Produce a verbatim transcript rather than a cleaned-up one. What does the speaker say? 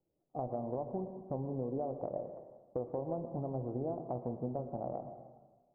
Els anglòfons són minoria al Quebec, però formen una majoria al conjunt del Canadà.